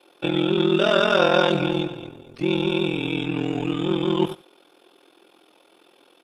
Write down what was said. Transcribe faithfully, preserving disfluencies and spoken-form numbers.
الله الدين